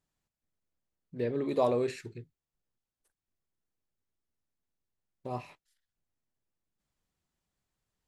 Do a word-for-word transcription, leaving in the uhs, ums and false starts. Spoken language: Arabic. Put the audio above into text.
بيعملوا بايده على وشه كده. صح.